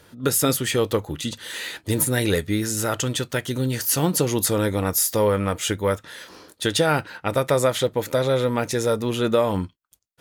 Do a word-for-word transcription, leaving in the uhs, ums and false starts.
Bez sensu się o to kłócić, więc najlepiej jest zacząć od takiego niechcąco rzuconego nad stołem, na przykład: ciocia, a tata zawsze powtarza, że macie za duży dom.